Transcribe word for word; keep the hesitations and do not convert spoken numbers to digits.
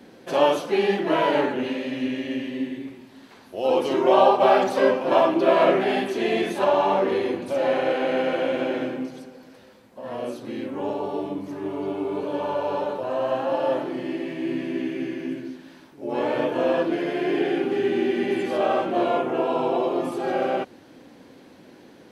Let us be merry, for to rob and to plunder it is our intent. As we roam through the valleys, where the lilies and the roses